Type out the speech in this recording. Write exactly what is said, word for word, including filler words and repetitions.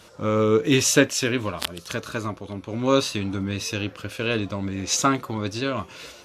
Euh, et cette série, voilà, elle est très très importante pour moi. C'est une de mes séries préférées. Elle est dans mes cinq, on va dire.